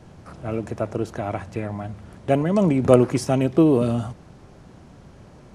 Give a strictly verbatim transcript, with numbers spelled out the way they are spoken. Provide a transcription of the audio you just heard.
lalu kita terus ke arah Jerman. Dan memang di Balukistan itu uh,